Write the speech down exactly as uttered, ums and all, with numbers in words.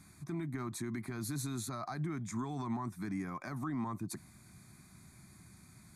them to go to because this is, uh, I do a drill of the month video. Every month it's a